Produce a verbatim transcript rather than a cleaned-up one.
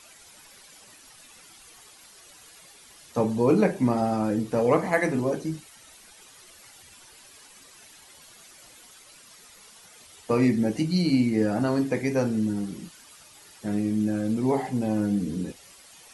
طب بقول لك، ما انت وراك حاجة دلوقتي؟ طيب ما تيجي انا وانت كده ن- يعني ن- نروح ن...